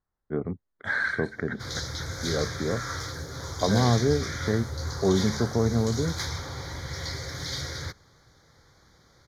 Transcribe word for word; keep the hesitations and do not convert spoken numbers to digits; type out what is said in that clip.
Diyorum. Çok temiz bir atıyor. Ama Evet. abi şey oyunu çok oynamadığım